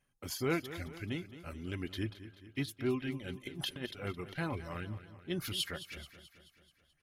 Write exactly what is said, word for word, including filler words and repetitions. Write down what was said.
A third company, Unlimited, is building an Internet over Powerline infrastructure.